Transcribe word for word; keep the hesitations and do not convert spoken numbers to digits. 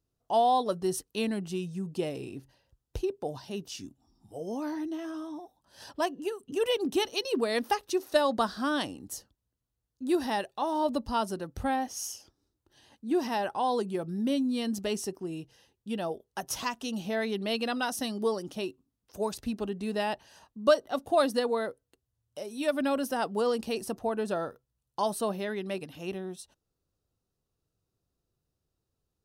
all of this energy you gave, people hate you more now. Like you, you didn't get anywhere. In fact, you fell behind. You had all the positive press. You had all of your minions basically, you know, attacking Harry and Meghan. I'm not saying Will and Kate forced people to do that. But of course, there were, you ever notice that Will and Kate supporters are also Harry and Meghan haters?